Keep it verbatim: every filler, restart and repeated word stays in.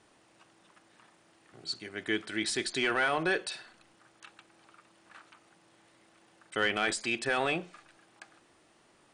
Just give a good three sixty around it. Very nice detailing.